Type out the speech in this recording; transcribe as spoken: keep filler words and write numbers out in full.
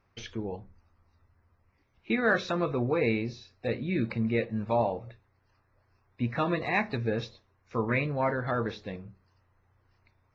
school. Here are some of the ways that you can get involved. Become an activist for rainwater harvesting.